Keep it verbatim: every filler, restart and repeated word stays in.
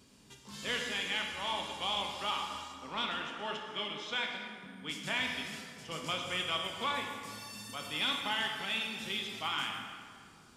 They're saying after all the balls dropped, the runner is forced to go to second. We tagged him, so it must be a double play. But the umpire claims he's fine.